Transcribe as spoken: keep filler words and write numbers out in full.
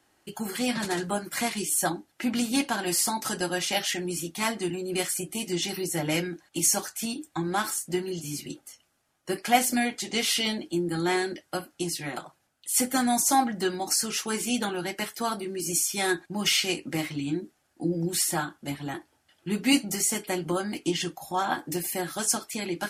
Découvrir un album très récent, publié par le Centre de recherche musicale de l'Université de Jérusalem et sorti en mars deux mille dix-huit. The Klezmer Tradition in the Land of Israel. C'est un ensemble de morceaux choisis dans le répertoire du musicien Moshe Berlin, ou Moussa Berlin. Le but de cet album est, je crois, de faire ressortir les particularités